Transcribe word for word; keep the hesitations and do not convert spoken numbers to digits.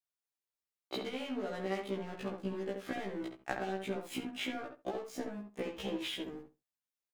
Today we'll imagine you're talking with a friend about your future autumn vacation.